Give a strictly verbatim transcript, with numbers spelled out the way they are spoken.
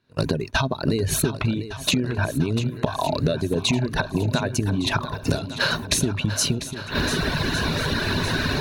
这里他把那四批君士坦丁堡的这个君士坦丁大竞技场的四批氢